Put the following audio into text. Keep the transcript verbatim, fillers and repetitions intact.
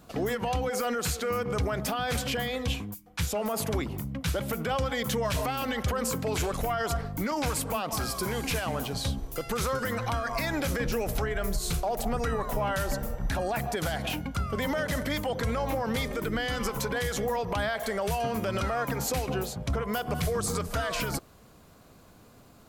We have always understood that when times change, so must we. That fidelity to our founding principles requires new responses to new challenges. That preserving our individual freedoms ultimately requires collective action. For the American people can no more meet the demands of today's world by acting alone than American soldiers could have met the forces of fascism.